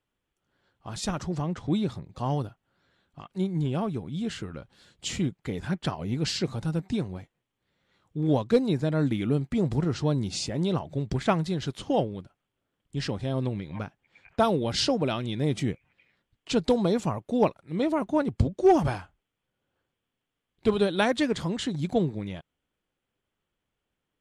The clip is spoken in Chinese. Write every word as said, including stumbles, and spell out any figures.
啊，下厨房厨艺很高的，啊，你你要有意识的去给他找一个适合他的定位。我跟你在这理论，并不是说你嫌你老公不上进是错误的，你首先要弄明白。但我受不了你那句，这都没法过了，没法过你不过呗，对不对？来这个城市一共五年。